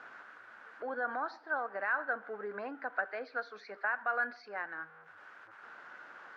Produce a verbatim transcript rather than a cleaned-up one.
Ho demostra el grau d'empobriment que pateix la societat valenciana.